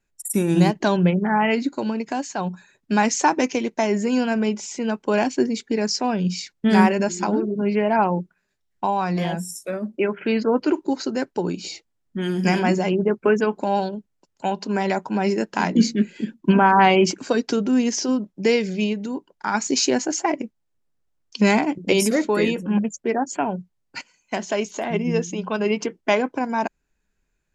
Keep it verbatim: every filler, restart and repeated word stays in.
Sim. né? Também na área de comunicação. Mas sabe aquele pezinho na medicina por essas inspirações? Na área da saúde Uhum. no geral? Olha, Nossa. eu fiz outro curso depois, né? Mas Uhum. aí depois eu con- conto melhor com mais detalhes. Mas foi tudo isso devido a assistir essa série, né? Com Ele foi certeza. uma inspiração. Essas séries, assim, Uhum. quando a gente pega pra